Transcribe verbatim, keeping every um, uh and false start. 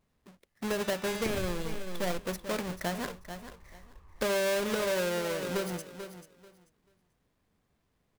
Los gatos de que hay pues por mi casa, todos los, los